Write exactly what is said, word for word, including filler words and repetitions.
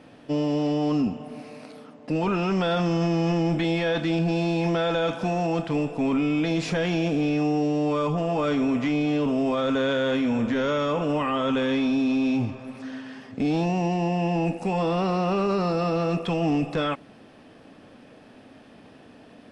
قل من بيده ملكوت كل شيء وهو يجير ولا يجار عليه إن كنتم تعلمون